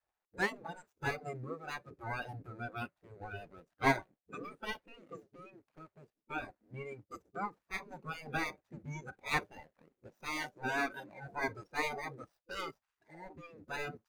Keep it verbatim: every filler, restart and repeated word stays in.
Then when it's time, they move it out the door and deliver it to wherever it's going. The new factory is being purpose-built, meaning it's built from the ground up to be the car factory. The size, layout, and overall design of the space all being done